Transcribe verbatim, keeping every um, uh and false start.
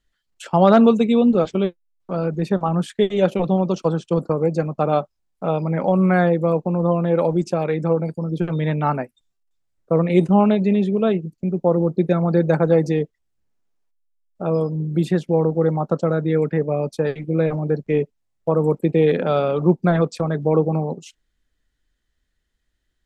সমাধান বলতে কি বন্ধু, আসলে আহ, দেশের মানুষকেই আসলে প্রথমত সচেষ্ট হতে হবে যেন তারা আহ, মানে অন্যায় বা কোনো ধরনের অবিচার এই ধরনের কোনো কিছু মেনে না নেয়। কারণ এই ধরনের জিনিসগুলাই কিন্তু পরবর্তীতে আমাদের দেখা যায় যে আহ, বিশেষ বড় করে মাথাচাড়া দিয়ে ওঠে, বা হচ্ছে এগুলাই আমাদেরকে পরবর্তীতে আহ রূপ নেয় হচ্ছে অনেক বড় কোনো